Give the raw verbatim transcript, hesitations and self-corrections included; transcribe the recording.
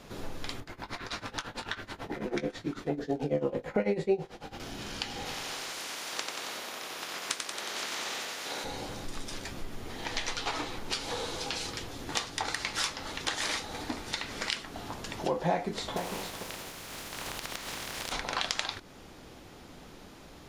Mix these things in here like crazy. Four packets. packets.